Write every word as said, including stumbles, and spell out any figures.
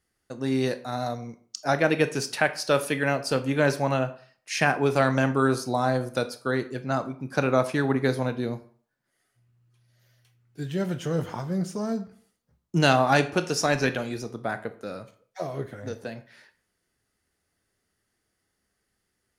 Um, I got to get this tech stuff figured out. So if you guys want to chat with our members live, that's great. If not, we can cut it off here. What do you guys want to do? Did you have a Joy of Having slide? No, I put the slides I don't use at the back of the, oh, okay. the thing.